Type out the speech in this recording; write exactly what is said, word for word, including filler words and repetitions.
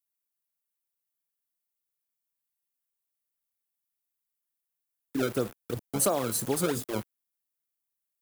Comme ça, c'est pour ça.